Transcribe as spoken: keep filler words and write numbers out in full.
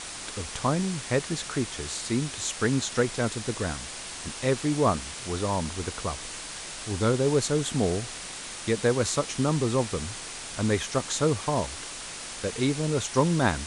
of tiny headless creatures seemed to spring straight out of the ground, and every one was armed with a club. Although they were so small, yet there were such numbers of them, and they struck so hard, that even a strong man